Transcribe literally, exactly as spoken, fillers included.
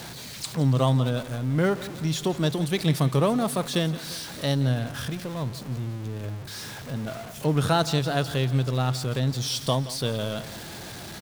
Onder andere uh, Merck, die stopt met de ontwikkeling van coronavaccin. En uh, Griekenland, die uh, een obligatie heeft uitgegeven met de laagste rentestand. Uh,